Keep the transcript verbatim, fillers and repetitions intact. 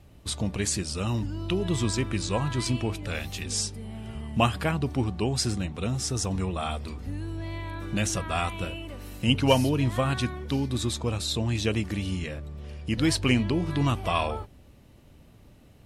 Com precisão todos os episódios importantes, marcado por doces lembranças ao meu lado. Nessa data, em que o amor invade todos os corações de alegria e do esplendor do Natal,